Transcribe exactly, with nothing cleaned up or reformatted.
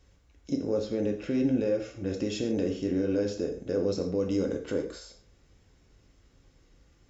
It was when the train left the station that he realised that there was a body on the tracks.